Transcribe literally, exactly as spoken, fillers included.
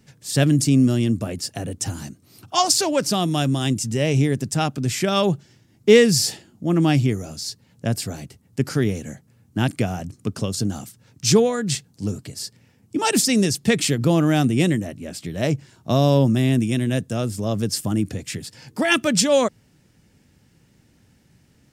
seventeen million bytes at a time. Also, what's on my mind today here at the top of the show is one of my heroes. That's right, the creator. Not God, but close enough. George Lucas. You might have seen this picture going around the internet yesterday. Oh, man, the internet does love its funny pictures. Grandpa George.